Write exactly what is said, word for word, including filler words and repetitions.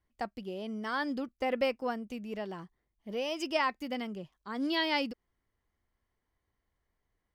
ತಪ್ಪಿಗೆ ನಾನ್ ದುಡ್ಡ್ ತೆರ್ಬೇಕು ಅಂತಿದೀರಲ, ರೇಜಿಗೆ ಆಗ್ತಿದೆ ನಂಗೆ, ಅನ್ಯಾಯ ಇದು!